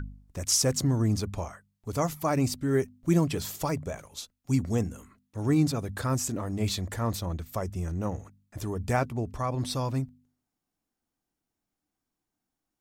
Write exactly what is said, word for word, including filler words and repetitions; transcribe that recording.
that sets Marines apart. With our fighting spirit, we don't just fight battles, we win them. Marines are the constant our nation counts on to fight the unknown. And through adaptable problem solving,